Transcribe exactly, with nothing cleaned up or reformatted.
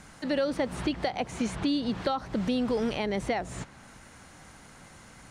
Bureau statistic existi e toch de bingo um N S S.